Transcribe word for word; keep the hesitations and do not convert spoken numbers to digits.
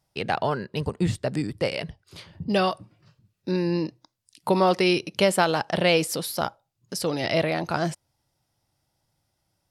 on niin kuin ystävyyteen? No, mm, kun me oltiin kesällä reissussa sun ja Erian kanssa,